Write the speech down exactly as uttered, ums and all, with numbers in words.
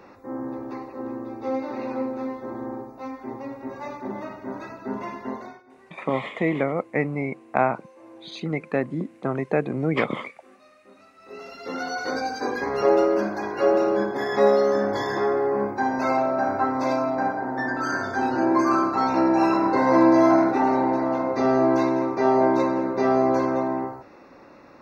Clifford Taylor est né à Schenectady dans l'État de New York.